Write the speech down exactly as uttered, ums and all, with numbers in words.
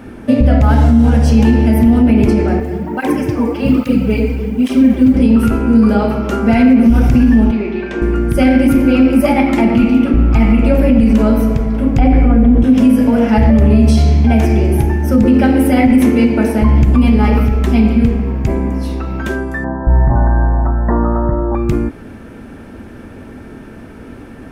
If the path more achieving as more manageable, but it's okay to take break. You should do things you love when you do not feel motivated. Self-discipline is an ability to ability of individuals to act according to his or her knowledge and experience. So become a self-disciplined person in a life. Thank you.